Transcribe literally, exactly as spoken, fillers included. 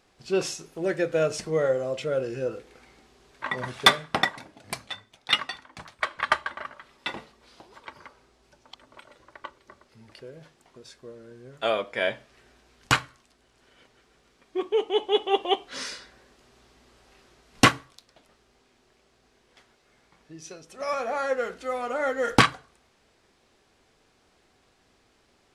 Just look at that square and I'll try to hit it. Okay. Okay, this square right here. Oh, okay. He says, throw it harder, throw it harder.